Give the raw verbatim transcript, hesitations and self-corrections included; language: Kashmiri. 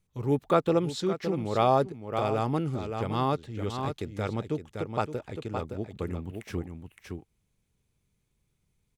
روٗپکاتلم سۭتۍ چھُ مُراد تالامن ہٕنٛز جماعت یۄس اکہِ دھرمتک تہٕ پتہٕ اکہِ لغوُک بنیومُت چھُ۔